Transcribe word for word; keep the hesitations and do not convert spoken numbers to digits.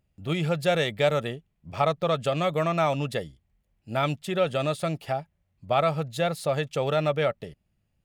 ଦୁଇହଜାର ଏଗାରରେ ଭାରତର ଜନଗଣନା ଅନୁଯାୟୀ, ନାମ୍ଚିର ଜନସଂଖ୍ୟା ବାରହଜାର ଶହେ ଚଉରାନବେ ଅଟେ ।